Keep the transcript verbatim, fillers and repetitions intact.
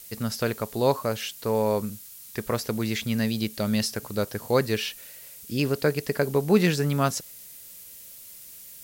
Это настолько плохо, что ты просто будешь ненавидеть то место, куда ты ходишь, и в итоге ты как бы будешь заниматься